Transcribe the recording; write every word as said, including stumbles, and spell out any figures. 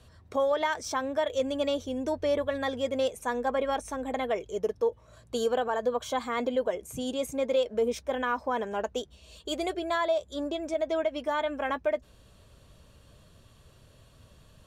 ഭോല, ശങ്കർ എന്നിങ്ങനെ ഹിന്ദു പേരുകൾ നൽകിയതിനെ സംഘപരിവാർ സംഘടനകൾ എതിർത്തു. തീവ്ര വലതുപക്ഷ ഹാൻഡിലുകൾ സീരീസിനെതിരെ ബഹിഷ്കരണാഹ്വാനം നടത്തി. ഇതിനു പിന്നാലെ ഇന്ത്യൻ ജനതയുടെ വികാരം വ്രണപ്പെടുത്തി